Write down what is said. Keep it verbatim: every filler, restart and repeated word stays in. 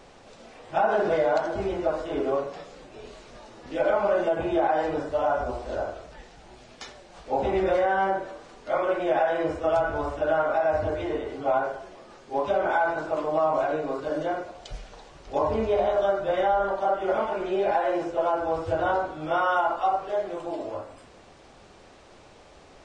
هذا البيان فيه تفصيل لعمر النبي عليه الصلاة والسلام، وفيه بيان عمره عليه الصلاة والسلام على سبيل الإجمال وكم عاش صلى الله عليه وسلم، وفيه أيضا بيان قدر عمره عليه الصلاة والسلام ما قبل النبوة.